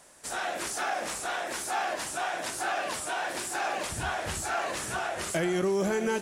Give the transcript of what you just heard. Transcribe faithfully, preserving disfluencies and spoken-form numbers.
ay ruuxana